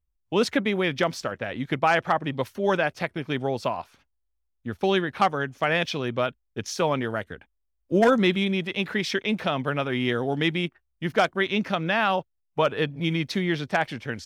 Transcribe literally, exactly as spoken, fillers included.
Well, this could be a way to jumpstart that. You could buy a property before that technically rolls off. You're fully recovered financially, but it's still on your record. Or maybe you need to increase your income for another year, or maybe you've got great income now, but it, you need two years of tax returns